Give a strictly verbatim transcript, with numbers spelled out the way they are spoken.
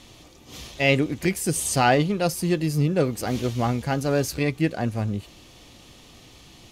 Ey, du kriegst das Zeichen, dass du hier diesen Hinterrücksangriff machen kannst, aber es reagiert einfach nicht.